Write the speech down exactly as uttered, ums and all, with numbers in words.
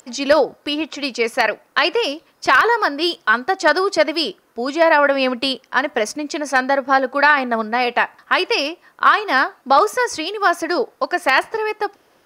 జిలో PhD చేశారు. అయితే చాలా మంది అంత చదువు చదివి పూజారి అవడం ఏమిటి అని ప్రశ్నించిన సందర్భాలు కూడా ఆయన ఉన్నాయట. అయితే ఆయన బహుశా శ్రీనివాసుడు ఒక శాస్త్రవేత్త